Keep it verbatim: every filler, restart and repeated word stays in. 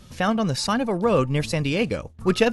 found on the side of a road near San Diego, which